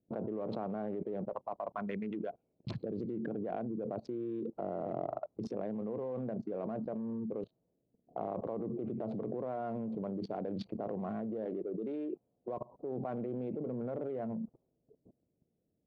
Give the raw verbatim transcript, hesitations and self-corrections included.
uh, di luar sana gitu yang terpapar pandemi juga dari segi kerjaan juga pasti uh, istilahnya menurun dan segala macam, terus uh, produktivitas berkurang, cuman bisa ada di sekitar rumah aja gitu. Jadi waktu pandemi itu benar-benar yang